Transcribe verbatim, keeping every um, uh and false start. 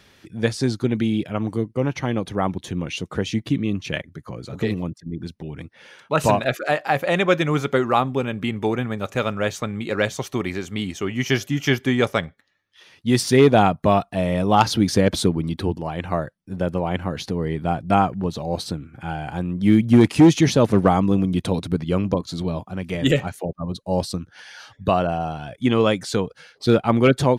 This is going to be, and I'm go- going to try not to ramble too much. So, Chris, you keep me in check because I okay. don't want to make this boring. Listen, but, if if anybody knows about rambling and being boring when they're telling wrestling meet a wrestler stories, it's me. So you just you just do your thing. You say that, but uh, last week's episode when you told Lionheart the the Lionheart story, that that was awesome. Uh, and you you accused yourself of rambling when you talked about the Young Bucks as well. And again, yeah. I thought that was awesome. But uh, you know, like so, so I'm going to talk